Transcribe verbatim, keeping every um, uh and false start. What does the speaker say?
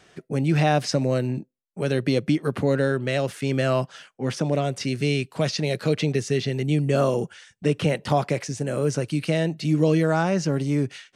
When you have someone, whether it be a beat reporter, male, female, or someone on T V questioning a coaching decision and you know they can't talk X's and O's like you can, do you roll your eyes or do you